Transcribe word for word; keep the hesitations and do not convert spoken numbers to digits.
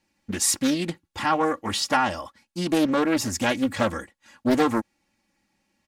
The speed, power, or style, eBay Motors has got you covered. With over